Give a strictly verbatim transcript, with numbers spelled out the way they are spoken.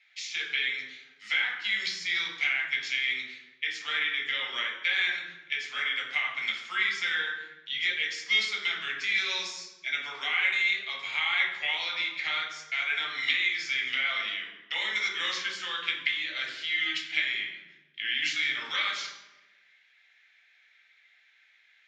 shipping, vacuum sealed packaging. It's ready to go right then. It's ready to pop in the freezer. You get exclusive member deals and a variety of high quality cuts at an amazing value. Going to the grocery store can be a huge pain. You're usually in a rush.